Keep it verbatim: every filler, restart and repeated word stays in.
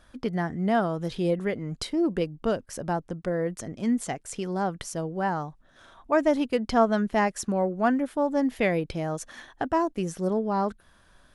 He did not know that he had written two big books about the birds and insects he loved so well, or that he could tell them facts more wonderful than fairy tales about these little wild creatures.